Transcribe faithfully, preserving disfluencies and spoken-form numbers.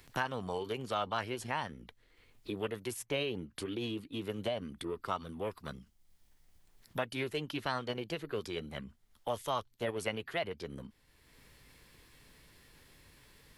Panel moldings are by his hand. He would have disdained to leave even them to a common workman. But do you think he found any difficulty in them, or thought there was any credit in them?